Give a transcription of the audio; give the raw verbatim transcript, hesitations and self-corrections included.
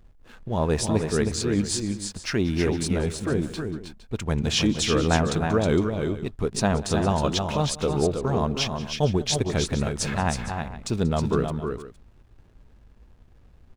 While this liquor exudes, the tree yields no fruit, but when the shoots are allowed to grow, it puts out a large cluster or branch on which the coconuts hang, to the number of